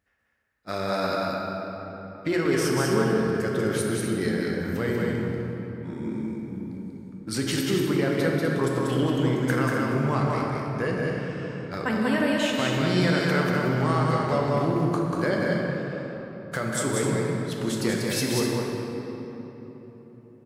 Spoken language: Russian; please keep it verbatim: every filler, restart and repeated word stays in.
А первые самолеты, которые вступили в войну, зачастую были обтянуты просто плотной крафтовой бумагой, да? Фанера еще. Фанера, крафтовая бумага, бамбук, да? К концу войны, спустя всего